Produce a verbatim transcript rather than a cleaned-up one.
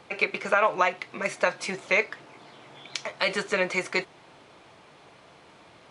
like it because I don't like my stuff too thick. It just didn't taste good.